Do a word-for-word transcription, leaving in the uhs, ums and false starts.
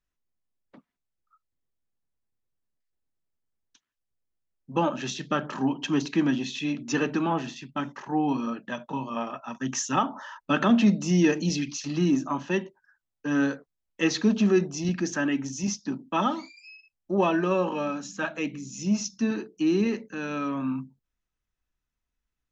Bon, je suis pas trop, tu m'excuses, mais je suis directement, je suis pas trop euh, d'accord euh, avec ça. Bah, quand tu dis euh, ils utilisent, en fait, euh, est-ce que tu veux dire que ça n'existe pas ou alors euh, ça existe et euh,